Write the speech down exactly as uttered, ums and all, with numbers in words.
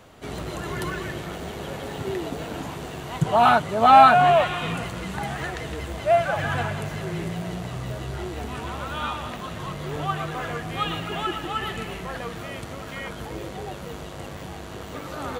Va, que va.